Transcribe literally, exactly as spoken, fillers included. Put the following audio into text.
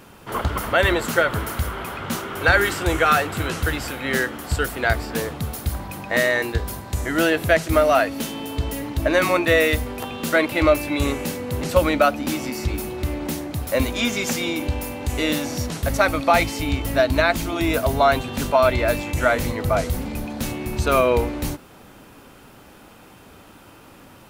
My name is Trevor, and I recently got into a pretty severe surfing accident, and it really affected my life. And then one day, a friend came up to me and told me about the Easy Seat. And the Easy Seat is a type of bike seat that naturally aligns with your body as you're driving your bike. So